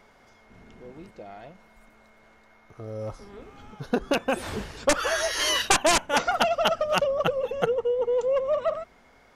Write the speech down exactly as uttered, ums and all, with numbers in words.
Will we die? Uh. Mm-hmm.